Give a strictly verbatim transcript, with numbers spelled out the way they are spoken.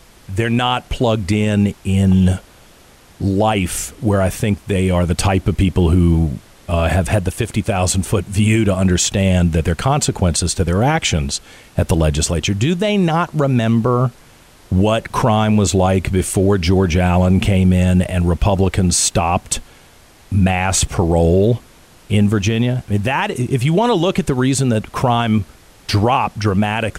they're not plugged in in life, where I think they are the type of people who uh, have had the fifty thousand foot view to understand that there are consequences to their actions at the legislature. Do they not remember what crime was like before George Allen came in and Republicans stopped mass parole in Virginia? I mean, that, if you want to look at the reason that crime dropped dramatically